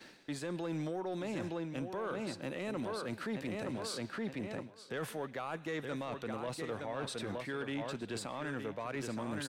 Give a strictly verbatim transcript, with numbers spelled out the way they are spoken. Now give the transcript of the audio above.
resembling mortal man, resembling and mortal birds man, and animals and, and creeping and things and creeping and things. Therefore God gave Therefore them up in the lust of their hearts to impurity, to the dishonoring of their bodies among themselves.